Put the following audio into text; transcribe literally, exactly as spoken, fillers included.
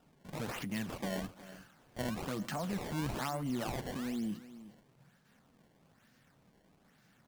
pushed against there. And so talk us through how you actually